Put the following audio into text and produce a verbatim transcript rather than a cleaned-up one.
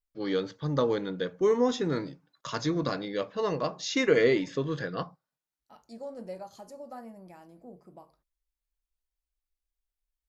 뭐 연습한다고 했는데 볼머신은 가지고 다니기가 편한가? 실외에 있어도 되나? 아, 이거는 내가 가지고 다니는 게 아니고 그 막